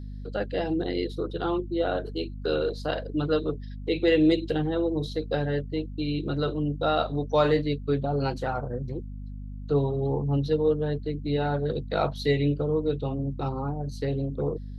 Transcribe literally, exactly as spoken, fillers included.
पता क्या है, मैं ये सोच रहा हूँ कि यार एक अ, सा- मतलब एक मेरे मित्र हैं, वो मुझसे कह रहे थे कि मतलब उनका वो कॉलेज एक कोई डालना चाह रहे थे। तो हमसे बोल रहे थे कि यार क्या आप शेयरिंग करोगे, तो हमने कहा हाँ यार शेयरिंग तो